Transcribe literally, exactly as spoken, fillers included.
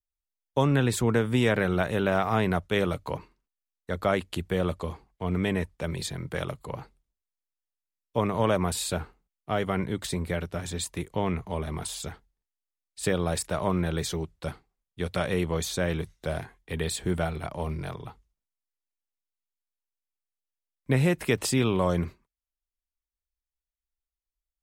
Onnellisuuden vierellä elää aina pelko, ja kaikki pelko on menettämisen pelkoa. On olemassa, aivan yksinkertaisesti on olemassa, sellaista onnellisuutta, jota ei voi säilyttää edes hyvällä onnella. Ne hetket silloin,